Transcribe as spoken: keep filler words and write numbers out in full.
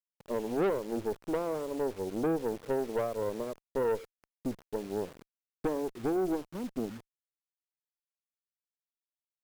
on one. We will small animals will live on cold water or not so keep from warm. So they were hunted